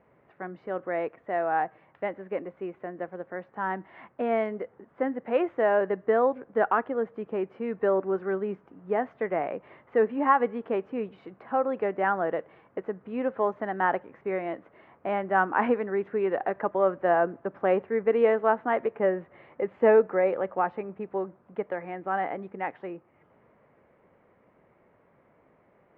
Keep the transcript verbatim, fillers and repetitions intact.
from Shield Break. So uh, Vince is getting to see Senza for the first time. And Senza Peso, the build, the Oculus D K two build was released yesterday. So if you have a D K two, you should totally go download it. It's a beautiful cinematic experience. And um, I even retweeted a couple of the, the playthrough videos last night because it's so great, like watching people get their hands on it, and you can actually